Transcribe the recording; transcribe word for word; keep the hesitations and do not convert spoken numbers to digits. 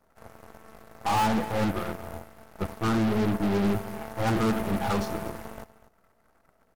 I, Amber, the furry N B A, Amber and Housley.